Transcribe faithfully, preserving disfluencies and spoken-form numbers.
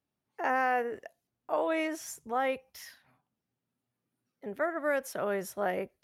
Uh, always liked invertebrates, always liked